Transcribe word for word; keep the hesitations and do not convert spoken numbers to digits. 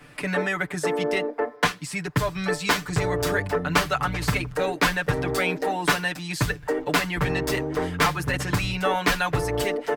in the mirror, cause if you did, you see the problem is you, cause you're a prick. I know that I'm your scapegoat whenever the rain falls, whenever you slip, or when you're in a dip. I was there to lean on when I was a kid,